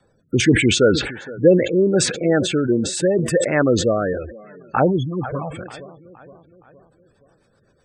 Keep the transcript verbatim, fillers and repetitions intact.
The scripture says, Then Amos answered and said to Amaziah, I was no prophet.